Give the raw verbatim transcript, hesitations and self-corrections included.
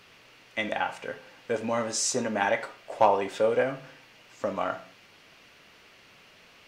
and after. We have more of a cinematic quality photo from our